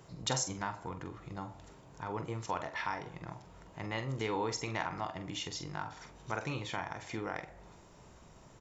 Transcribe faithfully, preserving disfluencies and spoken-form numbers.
just enough will do, you know. I won't aim for that high, you know. And then they always think that I'm not ambitious enough. But the thing is, right, I feel right,